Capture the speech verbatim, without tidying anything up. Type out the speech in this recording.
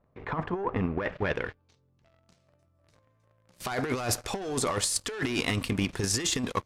comfortable in wet weather. Fiberglass poles are sturdy and can be positioned